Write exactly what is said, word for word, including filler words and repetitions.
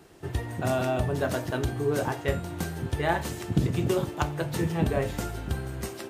uh, mendapatkan Google AdSense. Ya segitulah part kecilnya guys.